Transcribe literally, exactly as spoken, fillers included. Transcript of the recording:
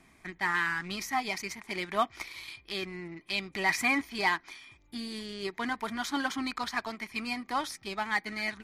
Santa Misa, y así se celebró en, en Plasencia. Y bueno, pues no son los únicos acontecimientos que van a tener